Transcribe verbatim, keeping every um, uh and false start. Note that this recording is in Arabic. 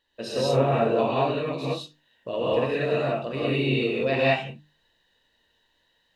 بس هو لو عمل هنا في مصر فهو كده كده طريق واحد.